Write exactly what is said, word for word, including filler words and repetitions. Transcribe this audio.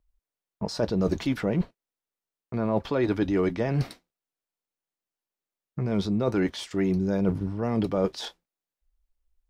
I'll set another keyframe, and then I'll play the video again. And there's another extreme then of round about